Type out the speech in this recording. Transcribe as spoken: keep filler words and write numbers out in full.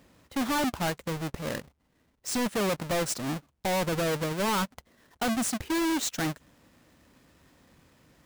To Hyde Park they repaired. Sir Philip boasting, all the way they walked, of the superior strength